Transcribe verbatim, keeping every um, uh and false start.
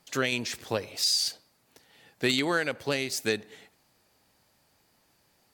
strange place. That you were in a place that